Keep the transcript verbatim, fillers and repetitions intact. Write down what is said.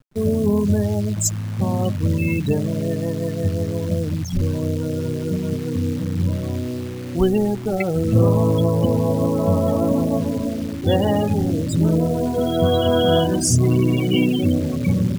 fullness of redemption. With the Lord there is mercy,